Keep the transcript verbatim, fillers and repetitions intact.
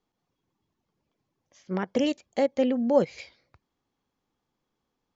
смотреть это любовь